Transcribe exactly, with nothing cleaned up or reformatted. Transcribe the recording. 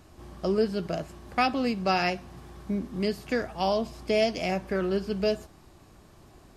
Elizabeth, probably by Mister Alstead after Elizabeth